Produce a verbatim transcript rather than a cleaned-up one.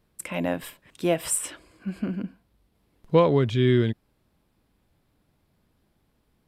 kind of gifts. What would you